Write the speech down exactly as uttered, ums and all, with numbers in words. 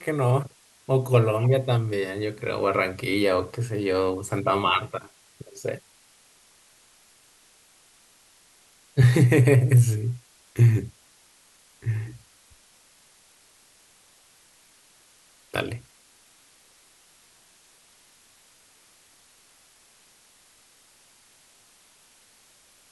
que no. O Colombia también, yo creo, Barranquilla o qué sé yo, Santa Marta, no sé. Sí. Dale.